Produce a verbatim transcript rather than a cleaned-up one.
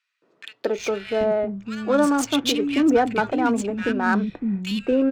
pretože uvedomila som si, že čím viac materiálnych vecí mám, tým